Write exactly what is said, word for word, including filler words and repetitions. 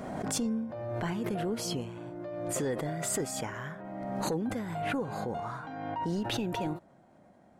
金白的如雪，紫的似霞，红的若火，一片片